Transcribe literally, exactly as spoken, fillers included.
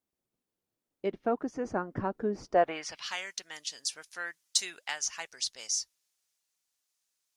It focuses on Kaku's studies of higher dimensions referred to as hyperspace.